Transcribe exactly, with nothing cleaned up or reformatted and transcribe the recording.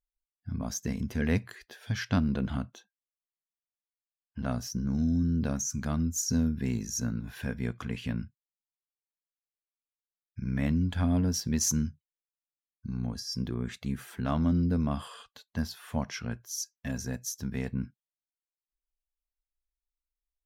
was der Intellekt verstanden hat. Lass nun das ganze Wesen verwirklichen. Mentales Wissen muss durch die flammende Macht des Fortschritts ersetzt werden.